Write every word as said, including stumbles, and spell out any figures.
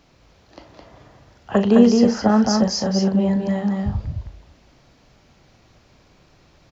алиса франция современная